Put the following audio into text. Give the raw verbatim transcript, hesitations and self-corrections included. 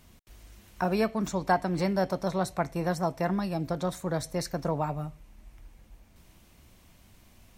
Havia consultat amb gent de totes les partides del terme i amb tots els forasters que trobava.